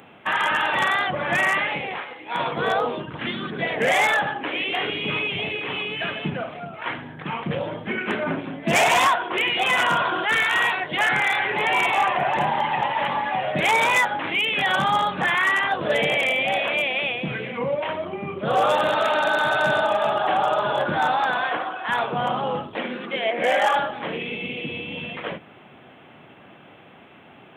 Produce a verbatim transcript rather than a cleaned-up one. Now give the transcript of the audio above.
I'm ready. I want you to help me. I want you to help me on my journey. Help me on my way. Oh, Lord, I want you to help me.